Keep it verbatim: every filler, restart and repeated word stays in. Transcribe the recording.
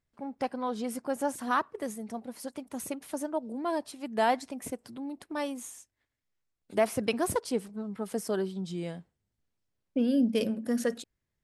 com tecnologias e coisas rápidas, então o professor tem que estar sempre fazendo alguma atividade, tem que ser tudo muito mais. Deve ser bem cansativo para um professor hoje em dia. Sim, tem cansativo.